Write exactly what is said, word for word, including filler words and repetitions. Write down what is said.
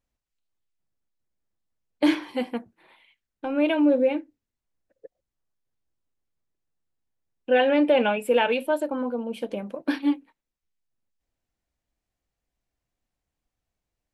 No, mira, muy bien. Realmente no. Y si la vi fue hace como que mucho tiempo.